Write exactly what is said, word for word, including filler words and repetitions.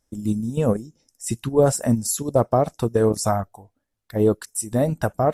linioj situas en suda parto de Osako kaj okcidenta parto